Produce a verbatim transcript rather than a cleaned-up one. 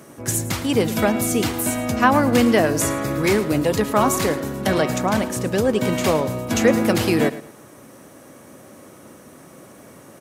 heated front seats, power windows, rear window defroster, electronic stability control, trip computer.